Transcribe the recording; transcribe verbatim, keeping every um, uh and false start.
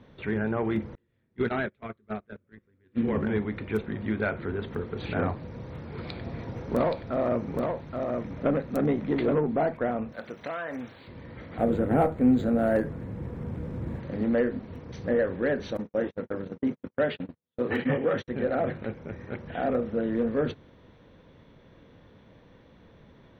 I know we, you and I have talked about that briefly before. Maybe we could just review that for this purpose sure. now. Well, uh, well, uh, let me, let me give you a little background. At the time, I was at Hopkins, and I, and you may may have read someplace that there was a deep depression, so there's no rush to get out of out of the university.